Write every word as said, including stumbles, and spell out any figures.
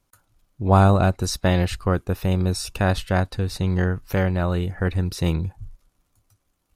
While at the Spanish court, the famous castrato singer Farinelli heard him sing.